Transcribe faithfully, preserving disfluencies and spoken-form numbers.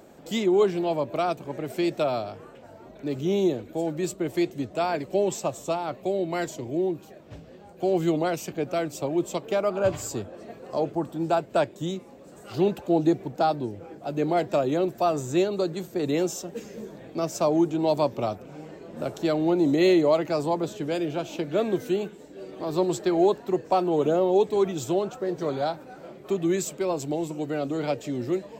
Que hoje em Nova Prata, com a prefeita Neguinha, com o vice-prefeito Vitali, com o Sassá, com o Márcio Runk, com o Vilmar, secretário de Saúde, só quero agradecer a oportunidade de estar aqui, junto com o deputado Ademar Traiano, fazendo a diferença na saúde de Nova Prata. Daqui a um ano e meio, a hora que as obras estiverem já chegando no fim, nós vamos ter outro panorama, outro horizonte para a gente olhar, tudo isso pelas mãos do governador Ratinho Júnior.